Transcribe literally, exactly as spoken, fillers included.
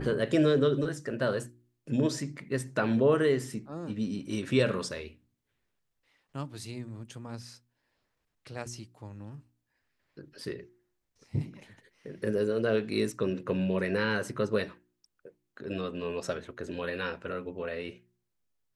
O sea, aquí no, no, no es cantado, es música, es tambores y, Ah, y- y fierros ahí. no, pues sí, mucho más clásico, ¿no? Sí. Entonces, onda aquí es con, con morenadas y cosas, bueno, no, no, no sabes lo que es morenada, pero algo por ahí.